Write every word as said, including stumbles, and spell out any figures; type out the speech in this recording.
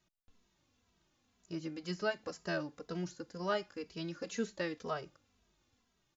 я тебе дизлайк поставила потому что ты лайкает я не хочу ставить лайк